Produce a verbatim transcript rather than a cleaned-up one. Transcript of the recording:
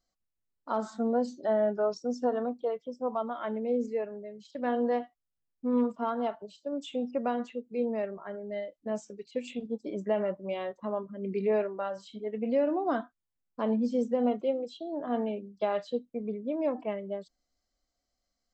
Aslında e, doğrusunu söylemek gerekirse o bana anime izliyorum demişti. Ben de hmm, falan yapmıştım. Çünkü ben çok bilmiyorum anime nasıl bir tür. Çünkü hiç izlemedim yani. Tamam hani biliyorum bazı şeyleri biliyorum ama hani hiç izlemediğim için hani gerçek bir bilgim yok yani.